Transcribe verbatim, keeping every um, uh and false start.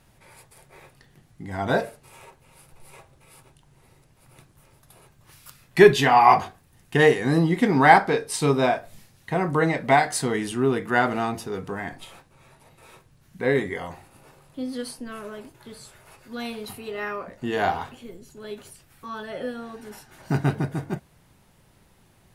Got it? Good job. Okay, and then you can wrap it so that, kind of bring it back so he's really grabbing onto the branch. There you go. He's just not like just laying his feet out. Yeah. His legs on it. It'll just